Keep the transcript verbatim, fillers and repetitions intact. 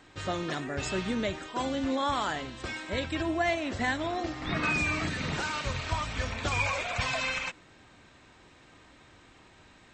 phone number so you may call in live. Take it away, panel.